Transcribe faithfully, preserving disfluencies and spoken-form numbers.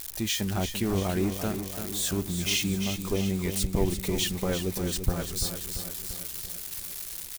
Titian Hakiru Arita sued Mishima, claiming its publication violated his privacy.